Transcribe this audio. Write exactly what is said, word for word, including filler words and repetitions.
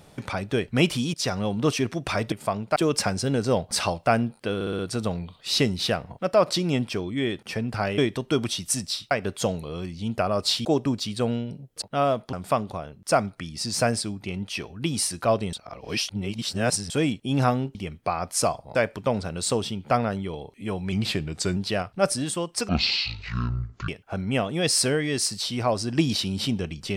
排队，媒体一讲了，我们都觉得不排队防弹，就产生了这种炒单的这种现象。那到今年九月，全台队都对不起自己，贷的总额已经达到七，过度集中，那不敢放款占比是 三十五点九， 历史高点，所以银行 一点八兆，在不动产的授信当然有有明显的增加。那只是说这个时间点很妙，因为十二月十七号是例行性的理监